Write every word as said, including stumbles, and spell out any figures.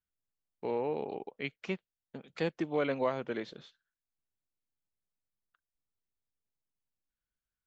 Oh, ¿y qué, qué tipo de lenguaje utilizas?